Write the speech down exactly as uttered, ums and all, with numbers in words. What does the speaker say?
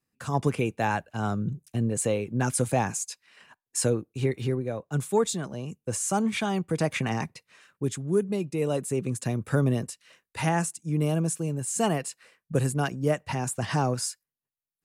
complicate that um, and to say, not so fast. So here, here we go. Unfortunately, the Sunshine Protection Act, which would make daylight savings time permanent, passed unanimously in the Senate, but has not yet passed the House.